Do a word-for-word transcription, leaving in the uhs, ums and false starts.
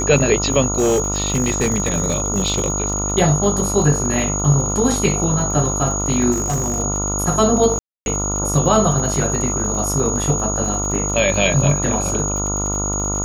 がなんか一番こう心理戦みたいなのが面白かったですね。いや本当そうですね。あのどうしてこうなったのかっていうあの遡ってそのワンの話が出てくるのがすごい面白かったなって思ってます。